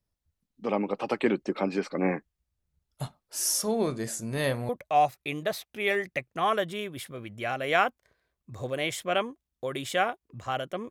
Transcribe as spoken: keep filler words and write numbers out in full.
ドラムが叩けるっていう感じですかね。あ、そうですね。もう of Industrial Technology विश्वविद्यालयात् भुवनेश्वरम् Odisha भारतम्